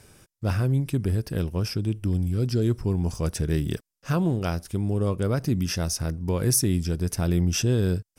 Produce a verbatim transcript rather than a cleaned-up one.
و همین که بهت القا شده دنیا جای پرمخاطره ایه. همونقدر که مراقبت بیش از حد باعث ایجاد تله میشه،